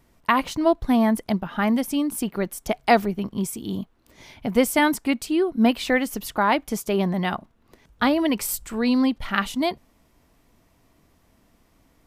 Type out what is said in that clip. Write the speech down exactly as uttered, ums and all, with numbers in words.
actionable plans, and behind-the-scenes secrets to everything E C E. If this sounds good to you, make sure to subscribe to stay in the know. I am an extremely passionate